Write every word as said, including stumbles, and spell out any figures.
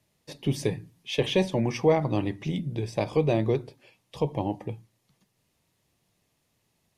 Toussaint cherchait son mouchoir dans les plis de sa redingote trop ample.